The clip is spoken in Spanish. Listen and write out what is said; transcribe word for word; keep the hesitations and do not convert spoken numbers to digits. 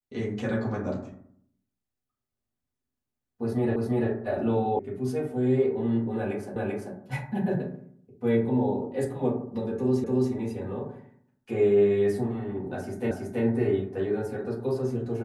eh, que recomendarte. Pues mira, pues mira, lo que puse fue un, un Alexa, una Alexa. Fue como, es como donde todos, todos inician, ¿no? Que es un asistente, asistente y te ayudan ciertas cosas, ciertos